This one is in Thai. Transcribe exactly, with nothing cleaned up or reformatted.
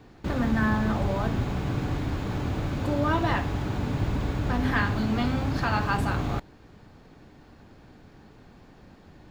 แต่มันนานแล้วโอ๊ตกูว่าแบบปัญหามึงแม่งคาราคาซังว่ะ